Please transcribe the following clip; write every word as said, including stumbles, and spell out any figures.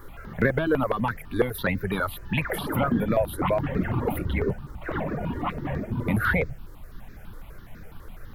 Rebellerna var maktlösa inför deras blixtrande laservapen och fick ge upp. En skepp